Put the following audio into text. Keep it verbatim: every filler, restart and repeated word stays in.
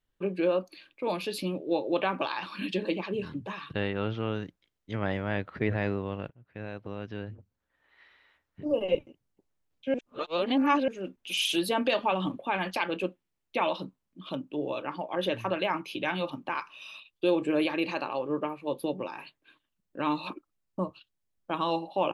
我就觉得这种事情我我干不来，我就觉得压力很嗯，大。对，有的时候一买一卖亏太多了，亏太多了就对，呃，因为它就是时间变化的很快，然后价格就掉了很很多，然后而且它的嗯量体量又很大，所以我觉得压力太大了，我就当时说我做不来，然后，然后后来。